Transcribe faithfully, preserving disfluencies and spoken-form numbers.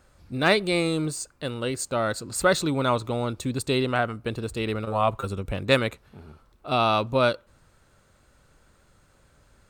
Night games and late starts, especially when I was going to the stadium. I haven't been to the stadium in a while because of the pandemic. Mm-hmm. Uh, but